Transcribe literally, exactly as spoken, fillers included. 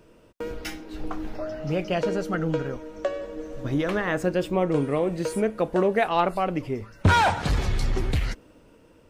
भैया कैसा चश्मा ढूंढ रहे हो? भैया मैं ऐसा चश्मा ढूंढ रहा हूँ जिसमें कपड़ों के आर पार दिखे।